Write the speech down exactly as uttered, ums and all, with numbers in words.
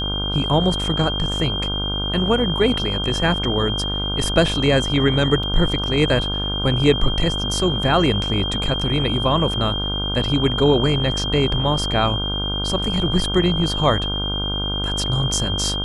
He almost forgot to think, and wondered greatly at this afterwards, especially as he remembered perfectly that when he had protested so valiantly to Katerina Ivanovna that he would go away next day to Moscow, something had whispered in his heart, "That's nonsense.